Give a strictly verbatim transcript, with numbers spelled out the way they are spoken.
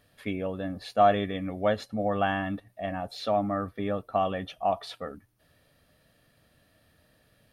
field and studied in Westmoreland and at Somerville College, Oxford.